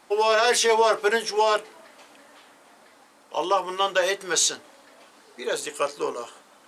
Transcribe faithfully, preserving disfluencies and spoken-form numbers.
var, her şey var, pirinç var. Allah bundan da etmesin. Biraz dikkatli olalım.